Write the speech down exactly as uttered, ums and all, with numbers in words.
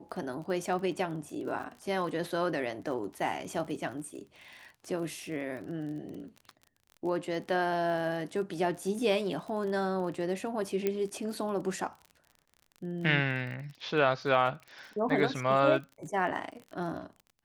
可能会消费降级吧。现在我觉得所有的人都在消费降级，就是嗯，我觉得就比较极简以后呢，我觉得生活其实是轻松了不少。嗯，嗯，是啊是啊，那个有很多什么。时间闲下来，嗯